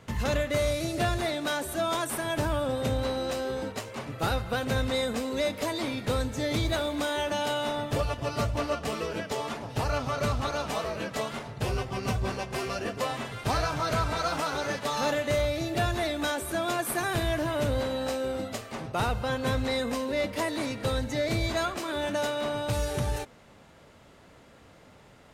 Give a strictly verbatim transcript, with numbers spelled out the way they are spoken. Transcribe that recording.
थरडे गले मासो आषाढ बाबा नामे हुए खाली गंजई र माड़ा बोलो बोलो बोलो बोलो रे बम हर हर हर हर रे बम बोलो बोलो बोलो बोलो रे बम हर हर हर हर रे बम थरडे गले मासो आषाढ बाबा नामे हुए खाली गंजई र माड़ा।